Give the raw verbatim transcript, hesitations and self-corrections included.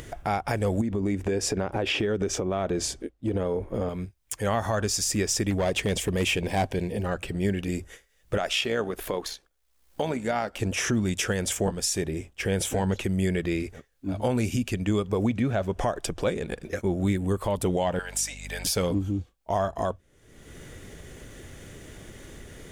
I, I know we believe this, and I, I share this a lot, is, you know, um, you know, our heart is to see a citywide transformation happen in our community. But I share with folks, only God can truly transform a city, transform a community. Mm-hmm. Uh, only he can do it, but we do have a part to play in it. Yep. We, we're called to water and seed. And so mm-hmm. our, our